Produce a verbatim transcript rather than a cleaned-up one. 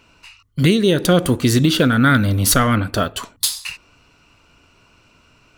mbili ya tatu ukizidisha na nane ni sawa na tatu.